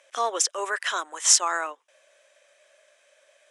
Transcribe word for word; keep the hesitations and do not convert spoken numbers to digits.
Paul was overcome with sorrow.